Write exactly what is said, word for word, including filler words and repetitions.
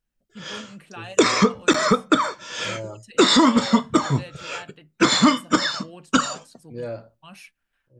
Die bunten Kleider und das rote, äh, die, die, die, die, die, die rot dort, so ja. Orange.